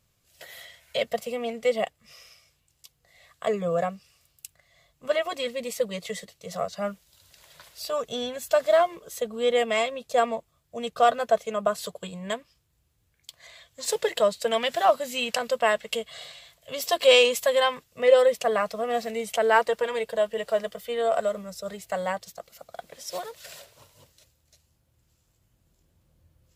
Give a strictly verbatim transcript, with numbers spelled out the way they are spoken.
e praticamente cioè allora volevo dirvi di seguirci su tutti i social. Su Instagram seguire me, mi chiamo unicorna trattino basso queen. Non so perché ho sto nome, però così tanto per, perché visto che Instagram me l'ho reinstallato, poi me lo sono disinstallato e poi non mi ricordavo più le cose del profilo, allora me lo sono reinstallato e sta passando alla persona.